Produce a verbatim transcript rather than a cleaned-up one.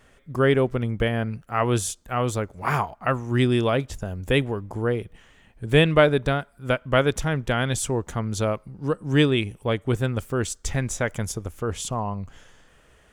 Great opening band. I was I was like, wow, I really liked them. They were great. Then by the di- that, by the time Dinosaur comes up, r- really like within the first ten seconds of the first song,